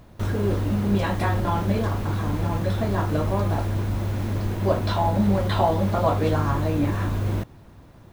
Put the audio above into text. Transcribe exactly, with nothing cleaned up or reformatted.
คือมีอาการนอนไม่หลับอะค่ะนอนไม่ค่อยหลับแล้วก็แบบปวดท้องมวนท้องตลอดเวลาอะไรอย่างเงี้ยค่ะ